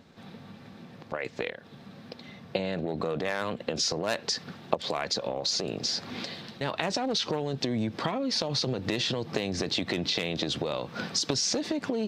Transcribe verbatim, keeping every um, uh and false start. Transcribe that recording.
right there. And we'll go down and select apply to all scenes. Now, as I was scrolling through, you probably saw some additional things that you can change as well. Specifically,